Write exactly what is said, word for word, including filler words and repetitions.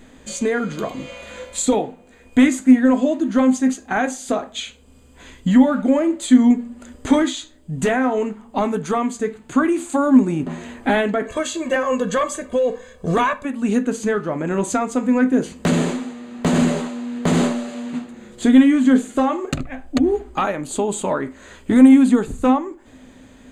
snare drum. So basically you're going to hold the drumsticks as such. You're going to push down on the drumstick pretty firmly, and by pushing down, the drumstick will rapidly hit the snare drum, and it'll sound something like this. So you're going to use your thumb. Ooh, I am so sorry. You're going to use your thumb